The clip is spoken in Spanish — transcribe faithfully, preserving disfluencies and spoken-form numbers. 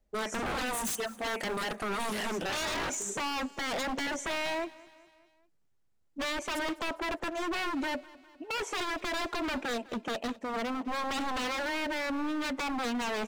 Una decisión puede cambiar tu vida en realidad. Exacto, entonces de esa oportunidad yo no sé, yo quería como que, que estuviera muy imaginario de la niña también, a ver